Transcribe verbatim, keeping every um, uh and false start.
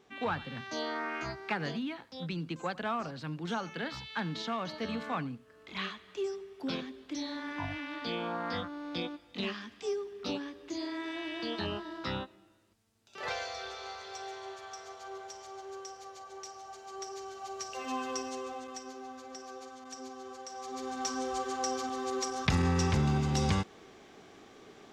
quatre. Cada dia, vint-i-quatre hores amb vosaltres en so estereofònic. Ràdio quatre. Ràdio quatre.